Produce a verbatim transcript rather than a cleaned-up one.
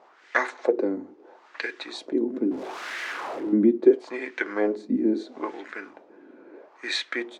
After that is be opened, damit dat niet de mens is beoefent, is speech